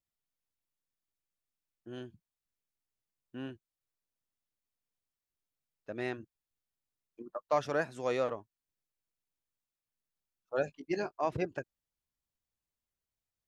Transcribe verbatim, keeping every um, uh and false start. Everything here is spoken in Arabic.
مم. مم. تمام. متقطع شرايح صغيرة. شرايح كبيرة، اه فهمتك.